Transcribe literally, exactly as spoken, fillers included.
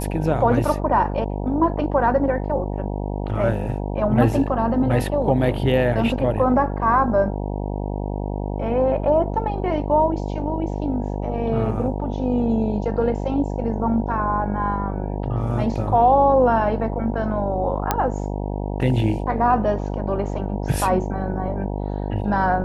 pesquisar. Pode mas... procurar. É uma temporada melhor que a outra. Ah, é? É uma mas, temporada melhor mas que a outra. Mas como é que é a Tanto história? Tanto que quando acaba... É, é também igual o estilo Skins. É ah. grupo de, de adolescentes que eles vão estar tá na, ah, na escola tá. e vai contando as Entendi. cagadas que adolescentes faz na, na, na